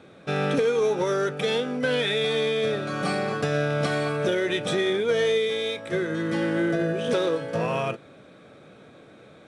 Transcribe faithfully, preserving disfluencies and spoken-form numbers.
to a working man. Thirty-two acres of bottom.